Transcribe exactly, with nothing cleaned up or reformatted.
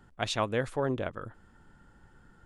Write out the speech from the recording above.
I shall therefore endeavor